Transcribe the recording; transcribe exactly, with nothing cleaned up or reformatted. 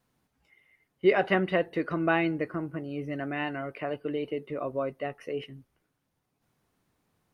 He attempted to combine the companies in a manner calculated to avoid taxation.